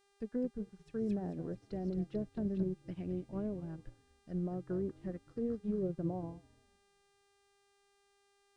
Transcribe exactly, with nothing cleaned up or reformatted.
The group of the three men were standing just underneath the hanging oil lamp, and Marguerite had a clear view of them all.